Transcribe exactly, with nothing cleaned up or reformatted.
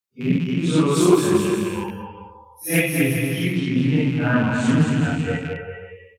現実上の少女によると、せんきゅうひゃくきゅうじゅうにねんからの春季なんで、